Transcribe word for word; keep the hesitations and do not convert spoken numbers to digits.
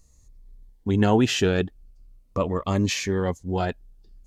We know we should, but we're unsure of what